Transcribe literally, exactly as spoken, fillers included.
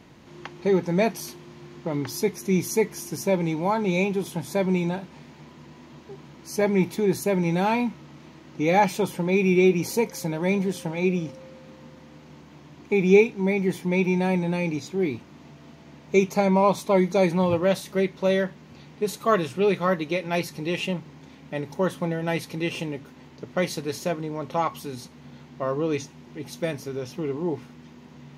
Okay, with the Mets from sixty-six to seventy-one, the Angels from seventy-nine, seventy-two to seventy-nine, the Astros from eighty to eighty-six, and the Rangers from eighty, eighty-eight, and Rangers from eighty-nine to ninety-three. Eight-time All-Star, you guys know the rest, great player. This card is really hard to get in nice condition, and of course when they're in nice condition, the, the price of the seventy-one Topps is are really expensive. They're through the roof.